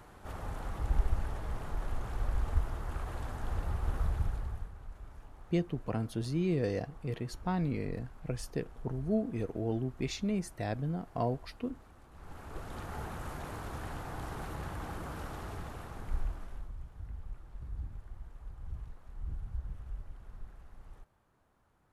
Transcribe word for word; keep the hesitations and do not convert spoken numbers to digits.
Pietų Prancūzijoje ir Ispanijoje rasti urvų ir uolų piešiniai stebina aukštu